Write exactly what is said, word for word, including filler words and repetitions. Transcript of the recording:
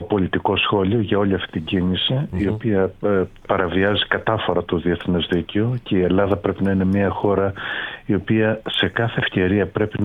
πολιτικό σχόλιο για όλη αυτή την κίνηση, mm-hmm. η οποία ε, παραβιάζει κατάφορα το διεθνές δίκαιο, και η Ελλάδα πρέπει να είναι μια χώρα η οποία σε κάθε ευκαιρία πρέπει